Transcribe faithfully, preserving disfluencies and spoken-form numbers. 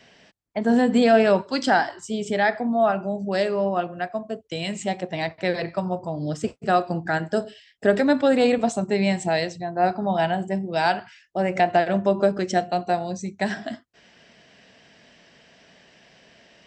Entonces digo yo, pucha, si hiciera como algún juego o alguna competencia que tenga que ver como con música o con canto, creo que me podría ir bastante bien, ¿sabes? Me han dado como ganas de jugar o de cantar un poco, escuchar tanta música.